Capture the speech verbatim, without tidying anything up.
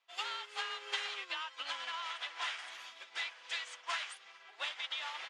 One someday you got blood on your face, the big disgrace, waving your